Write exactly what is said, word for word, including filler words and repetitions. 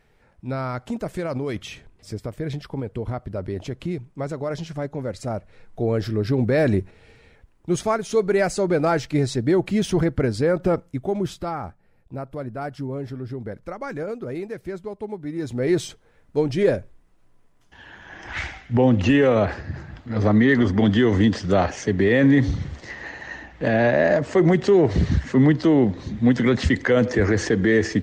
Na quinta-feira à noite, sexta-feira a gente comentou rapidamente aqui, mas agora a gente vai conversar com o Ângelo Giumbelli. Nos fale sobre essa homenagem que recebeu, o que isso representa e como está na atualidade o Ângelo Giumbelli, trabalhando aí em defesa do automobilismo, é isso? Bom dia. Bom dia, meus amigos, bom dia, ouvintes da C B N. É, foi muito, foi muito, muito gratificante receber esse